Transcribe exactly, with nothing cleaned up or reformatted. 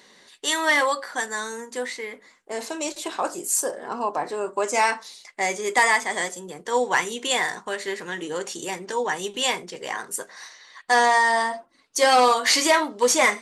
因为我可能就是呃分别去好几次，然后把这个国家呃这些大大小小的景点都玩一遍，或者是什么旅游体验都玩一遍这个样子。呃，就时间不限，